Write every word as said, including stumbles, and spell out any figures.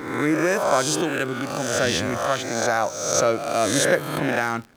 agreed with, but I just thought we'd have a good conversation, we'd thrash things out. So uh, respect for coming down.